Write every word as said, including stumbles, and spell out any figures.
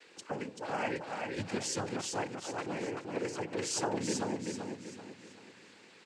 There's something like